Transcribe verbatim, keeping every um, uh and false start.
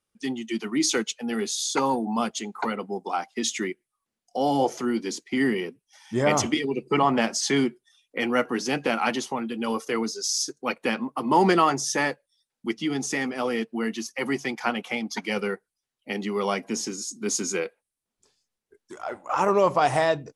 then you do the research, and there is so much incredible Black history all through this period. Yeah. And to be able to put on that suit and represent that, I just wanted to know if there was a, like that, a moment on set with you and Sam Elliott where just everything kind of came together and you were like, this is, this is it. I, I don't know if I had